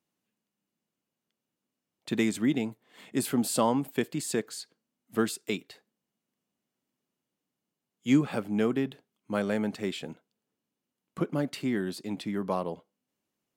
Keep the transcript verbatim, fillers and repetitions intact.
Today's reading is from Psalm fifty-six, verse eight. You have noted my lamentation. Put my tears into your bottle.